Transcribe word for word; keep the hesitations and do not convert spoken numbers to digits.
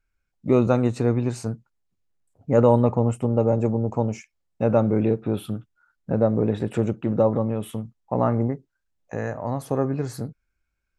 Gözden geçirebilirsin. Ya da onunla konuştuğunda bence bunu konuş. Neden böyle yapıyorsun? Neden böyle işte çocuk gibi davranıyorsun falan gibi e, ona sorabilirsin.